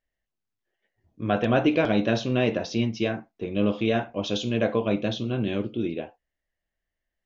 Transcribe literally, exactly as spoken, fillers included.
Matematika gaitasuna eta zientzia, teknologia, osasunerako gaitasuna neurtu dira.